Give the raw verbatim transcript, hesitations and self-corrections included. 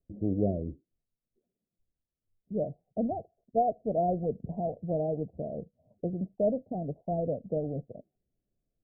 way. Yes, and that's that's what I would how what I would say is instead of trying to fight it, go with it.